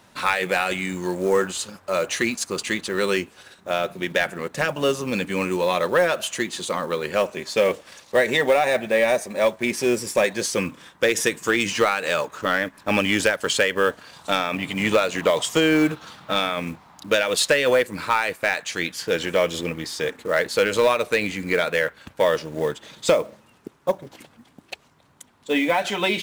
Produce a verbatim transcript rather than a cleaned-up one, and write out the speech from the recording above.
high value rewards uh, treats, because treats are really uh, can be bad for the metabolism, and if you want to do a lot of reps, treats just aren't really healthy. So right here, what I have today, I have some elk pieces. It's like just some basic freeze dried elk, right? I'm going to use that for Saber. Um, you can utilize your dog's food, um, but I would stay away from high fat treats because your dog is going to be sick, right? So there's a lot of things you can get out there as far as rewards. So, okay. So you got your leash.